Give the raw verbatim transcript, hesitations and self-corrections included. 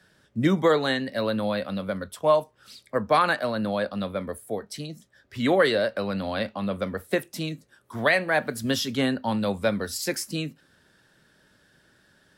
New Berlin, Illinois on November twelfth, Urbana, Illinois on November fourteenth, Peoria, Illinois on November fifteenth, Grand Rapids, Michigan on November sixteenth,